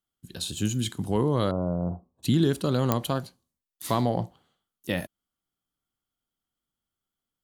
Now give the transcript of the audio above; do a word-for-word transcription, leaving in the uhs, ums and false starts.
Altså, jeg synes, vi skal prøve at deale efter at lave en optakt fremover. Ja.